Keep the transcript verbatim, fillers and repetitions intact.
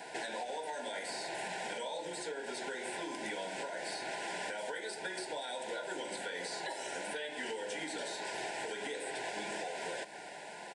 and all of our mice, and all who serve this great food beyond price. Now bring us a big smile to everyone's face, and thank you, Lord Jesus, for the gift we call bread.